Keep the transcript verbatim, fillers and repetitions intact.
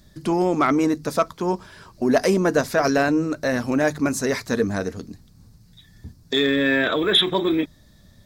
مع مين اتفقتوا ولأي مدى فعلا هناك من سيحترم هذه الهدنة؟ أولا شو الفضل